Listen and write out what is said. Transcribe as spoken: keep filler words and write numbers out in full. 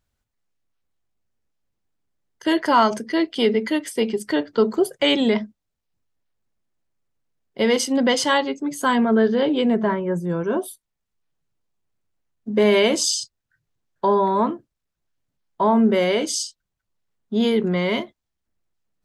kırk altı, kırk yedi, kırk sekiz, kırk dokuz, elli. Evet, şimdi beşer ritmik saymaları yeniden yazıyoruz. beş, on, on beş, yirmi,